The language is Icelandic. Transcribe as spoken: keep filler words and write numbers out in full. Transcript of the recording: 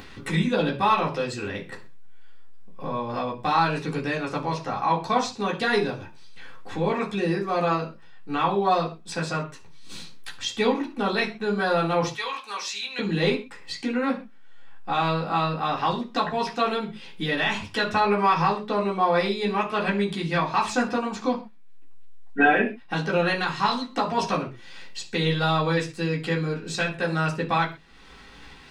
gríðarleg barátta í þessu leik og það var barist um hvern einasta bolta á kostnað gæðanna. Hvort liðið var að ná að sem sagt, stjórna leiknum eða ná stjórn á sínum leik, skilurðu, að, að, að halda boltanum. Ég er ekki að tala um að halda honum á eigin vallarhelmingi hjá hafsendanum, sko. Nei. Heldur að reyna að halda boltanum. Spila, veist, kemur sendernaðast tilbaka.